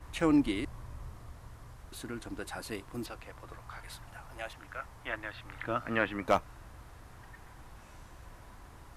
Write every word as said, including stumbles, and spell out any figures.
체온기 수를 좀 더 자세히 분석해 보도록 하겠습니다. 안녕하십니까? 예, 안녕하십니까? 안녕하십니까?